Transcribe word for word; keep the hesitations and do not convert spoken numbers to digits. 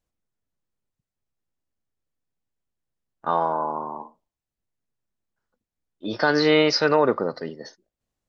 ああ、いい感じにそういう能力だといいですね。